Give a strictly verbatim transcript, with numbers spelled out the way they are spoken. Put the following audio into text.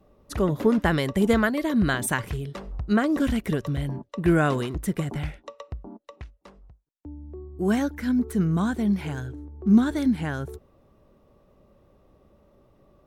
conjuntamente y de manera más ágil. Mango Recruitment. Growing together. Welcome to Modern Health. Modern Health.